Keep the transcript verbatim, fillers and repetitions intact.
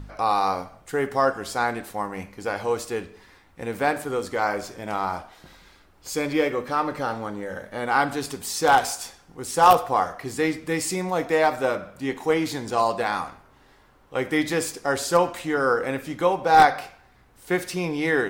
Uh, Trey Parker signed it for me because I hosted an event for those guys in uh, San Diego Comic-Con one year, and I'm just obsessed with South Park because they, they seem like they have the, the equations all down. Like, they just are so pure. And if you go back fifteen years,